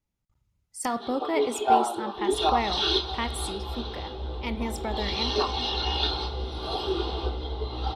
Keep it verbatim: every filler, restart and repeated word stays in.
Salpoca is based on Pasquale "Patsy" Fuca and his brother Anton.